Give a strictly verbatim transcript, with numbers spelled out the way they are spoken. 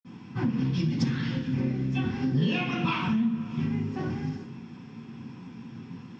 Give me time. Everybody.